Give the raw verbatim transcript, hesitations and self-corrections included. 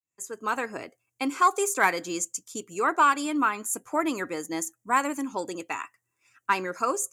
with motherhood and healthy strategies to keep your body and mind supporting your business rather than holding it back. I'm your host,